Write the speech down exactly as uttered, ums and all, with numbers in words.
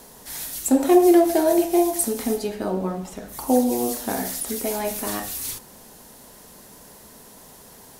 Sometimes you don't feel anything. Sometimes you feel warmth or cold or something like that.